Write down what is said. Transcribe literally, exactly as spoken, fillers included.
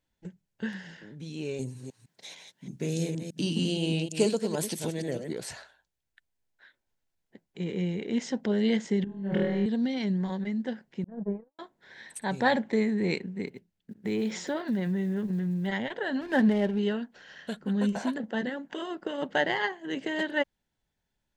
Bien, ven. ¿Y qué es lo que más te pone nerviosa? Eh, eso podría ser un reírme en momentos que no debo. Sí. Aparte de, de, de eso, me, me, me, me agarran unos nervios, como diciendo, pará un poco, pará, deja de reír.